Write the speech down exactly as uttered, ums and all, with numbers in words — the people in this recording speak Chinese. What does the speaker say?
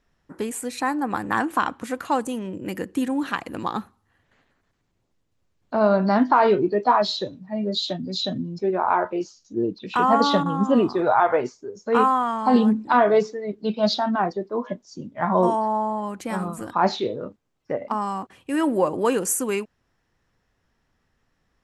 卑斯山的嘛，南法不是靠近那个地中海的吗？呃，南法有一个大省，它那个省的省名就叫阿尔卑斯，就是它的省名字里就哦有阿尔卑斯，所以它离哦，这样阿尔卑斯那那片山脉就都很近，然后哦，这样嗯，子滑雪的，对。哦，因为我我有思维